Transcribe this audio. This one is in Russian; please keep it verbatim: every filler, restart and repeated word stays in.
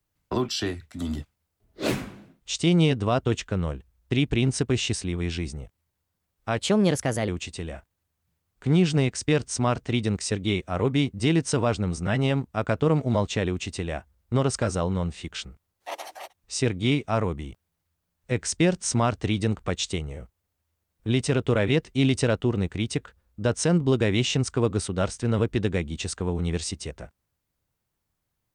Лучшие книги. Чтение два точка ноль. Три принципа счастливой жизни. О чем мне рассказали учителя? Книжный эксперт Smart Reading Сергей Аробий делится важным знанием, о котором умолчали учителя, но рассказал нон-фикшн. Сергей Аробий. Эксперт Smart Reading по чтению. Литературовед и литературный критик, доцент Благовещенского государственного педагогического университета.